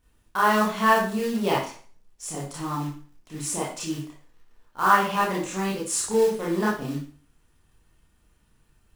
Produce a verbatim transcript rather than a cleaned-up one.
"I'll have you yet," said Tom through set teeth. "I haven't trained at school for nothing."